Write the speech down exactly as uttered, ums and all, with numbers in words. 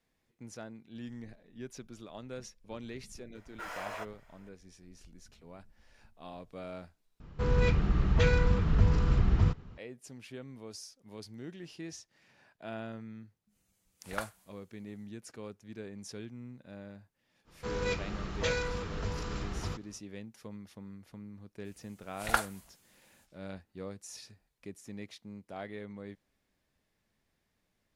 sind, liegen jetzt ein bisschen anders. Wann lässt es ja natürlich auch schon anders, ist, ist, ist klar. Aber zum Schirm, was, was möglich ist. Ähm, ja, aber ich bin eben jetzt gerade wieder in Sölden äh, für Rheinberg, für das, für das Event vom, vom, vom Hotel Zentral. Und äh, ja, jetzt geht es die nächsten Tage mal